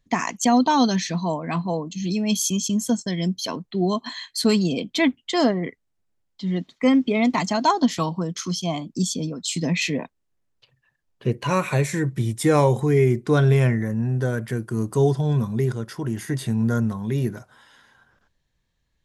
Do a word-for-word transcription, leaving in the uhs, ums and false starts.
打交道的时候，然后就是因为形形色色的人比较多，所以这这就是跟别人打交道的时候会出现一些有趣的事。对，他还是比较会锻炼人的这个沟通能力和处理事情的能力的。